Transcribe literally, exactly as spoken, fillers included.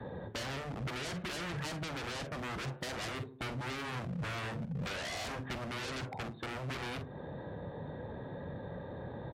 دلوقتي أي حد دلوقتي بيرتب على استوديو بألف جنيه خمسمية جنيه